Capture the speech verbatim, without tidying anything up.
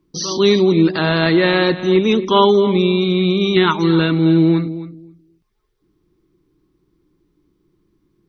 نفصل الآيات لقوم يعلمون